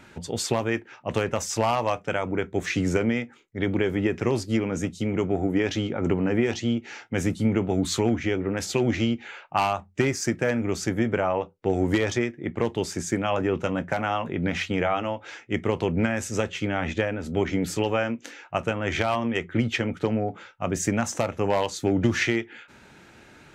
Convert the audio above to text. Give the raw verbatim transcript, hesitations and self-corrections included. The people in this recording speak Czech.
oslavit, a to je ta sláva, která bude po všech zemi, kdy bude vidět rozdíl mezi tím, kdo Bohu věří a kdo nevěří, mezi tím, kdo Bohu slouží a kdo neslouží, a ty si ten, kdo si vybral Bohu věřit, i proto si si naladil tenhle kanál i dnešní ráno, i proto dnes začínáš den s Božím slovem a tenhle žálm je klíčem k tomu, aby si nastartoval svou duši